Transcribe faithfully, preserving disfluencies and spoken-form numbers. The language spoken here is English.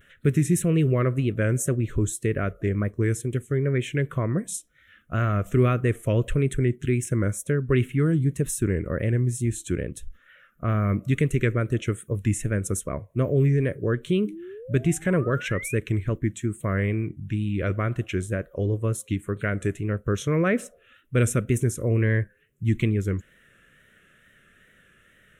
But this is only one of the events that we hosted at the Mike Leo Center for Innovation and Commerce uh, throughout the fall twenty twenty-three semester. But if you're a U T E P student or N M S U student, um, you can take advantage of, of these events as well. Not only the networking, but these kind of workshops that can help you to find the advantages that all of us give for granted in our personal lives. But as a business owner, you can use them.